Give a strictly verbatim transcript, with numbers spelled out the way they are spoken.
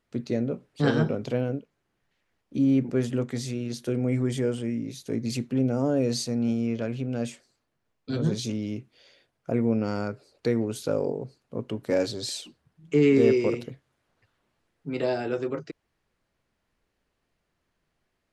piteando, Ajá. segundo entrenando. Y pues lo que sí estoy muy juicioso y estoy disciplinado es en ir al gimnasio. No sé Ujú. si alguna te gusta o, o tú qué haces de Eh, deporte. Mira, los deportes